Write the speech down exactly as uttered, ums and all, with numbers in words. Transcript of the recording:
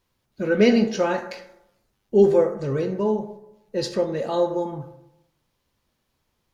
The remaining track, "Over the Rainbow", is from the album